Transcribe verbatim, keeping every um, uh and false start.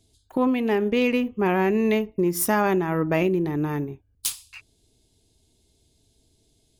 Kumi na mbili mara nne ni sawa na arobaini na nane.